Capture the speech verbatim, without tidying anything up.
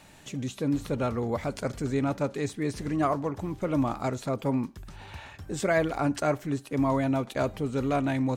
شديستن استدالو وحصرت زيناتات اس بي اس تግርኛ قربلكم فلما ارساتهم اسرائيل انصار فلسطيماوያን አውጥያቶ ዘላ ናይ ሞት